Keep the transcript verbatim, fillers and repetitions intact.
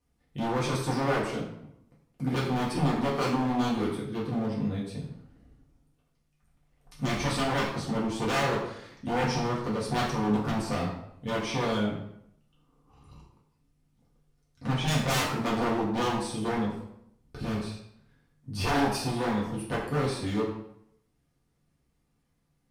Его сейчас тяжело вообще где-то найти, но где-то, я думаю, найдете, где-то можно найти. Я вообще сам редко смотрю сериалы, и очень редко досматриваю до конца. И вообще... Вообще не так, когда делают девять сезонов. Блять, девять сезонов, успокойся, ёп.